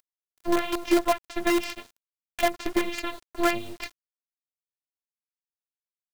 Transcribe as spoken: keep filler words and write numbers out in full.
Range of activation. Activation range.